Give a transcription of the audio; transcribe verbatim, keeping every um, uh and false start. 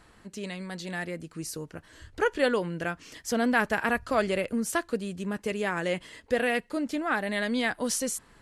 immaginaria di qui sopra. Proprio a Londra sono andata a raccogliere un sacco di, di materiale per continuare nella mia ossessione